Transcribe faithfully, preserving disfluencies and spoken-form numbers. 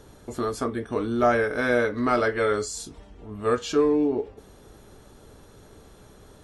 also something called uh, Malagar's Virtual